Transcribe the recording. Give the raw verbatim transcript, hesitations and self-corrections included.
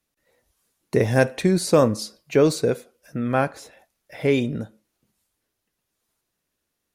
They had two sons, Joseph and Max Heine.